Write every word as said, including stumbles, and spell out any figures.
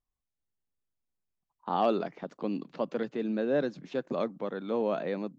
هقول لك هتكون فترة المدارس بشكل أكبر، اللي هو أيام